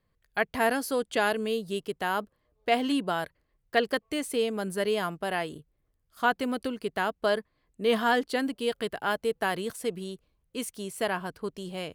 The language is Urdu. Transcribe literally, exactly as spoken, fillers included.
اٹھارہ سو چار میں یہ کتاب پہلی بار کلکتے سے منظر عام پر آئی خاتمۃ الکتاب پر نہال چند کے قطعات تاریخ سے بھی اس کی صراحت ہوتی ہے ۔